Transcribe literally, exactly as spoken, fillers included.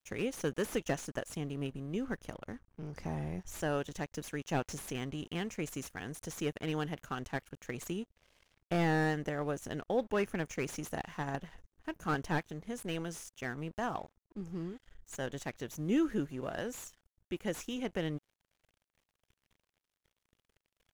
tree. So this suggested that Sandy maybe knew her killer. Okay. So detectives reach out to Sandy and Tracy's friends to see if anyone had contact with Tracy. And there was an old boyfriend of Tracy's that had had contact, and his name was Jeremy Bell. Mm-hmm. So detectives knew who he was because he had been in